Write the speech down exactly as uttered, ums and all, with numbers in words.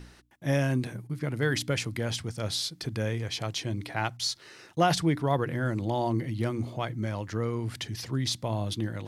And we've got a very special guest with us today, Sha-Chin Capps. Last week, Robert Aaron Long, a young white male, drove to three spas near